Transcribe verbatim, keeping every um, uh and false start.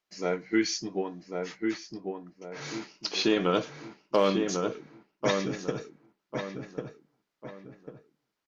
seinen höchsten hohen, seinen höchsten hohen, seinen höchsten Scheme und, Scheme und, und, und, und